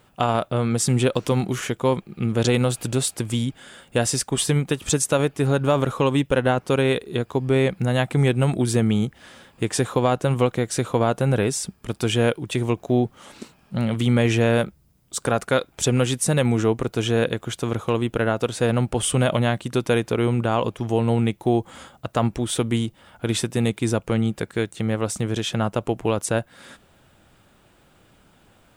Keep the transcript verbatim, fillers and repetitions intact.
A myslím, že o tom už jako veřejnost dost ví. Já si zkusím teď představit tyhle dva vrcholový predátory jakoby na nějakém jednom území, jak se chová ten vlk, jak se chová ten rys, protože u těch vlků víme, že zkrátka přemnožit se nemůžou, protože jakožto vrcholový predátor se jenom posune o nějaký to teritorium dál, o tu volnou niku a tam působí, a když se ty niky zaplní, tak tím je vlastně vyřešená ta populace.